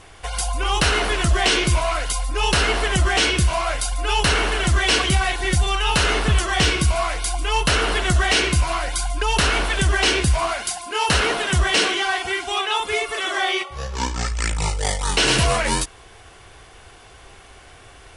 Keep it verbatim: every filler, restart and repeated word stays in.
No beef in the rave, no beef in the rave, no beef in the rave, my young people, no beef in the rave, no beef in the rave, no beef in the rave, no beef in the rave, my young people, no beef in the rave.